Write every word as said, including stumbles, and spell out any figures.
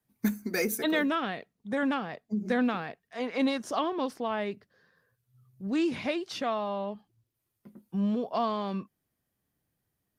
Basically. And they're not. They're not. Mm-hmm. They're not. And, and it's almost like we hate y'all um